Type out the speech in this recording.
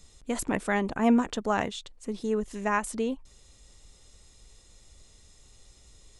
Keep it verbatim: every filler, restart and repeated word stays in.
"Yes, my friend, I am much obliged," said he with vivacity.